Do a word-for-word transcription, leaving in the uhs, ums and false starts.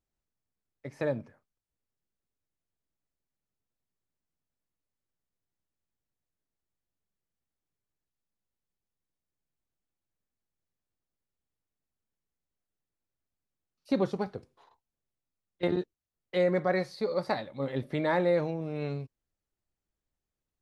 Excelente. Sí, por supuesto. El, eh, me pareció, o sea, el, bueno, el final es un...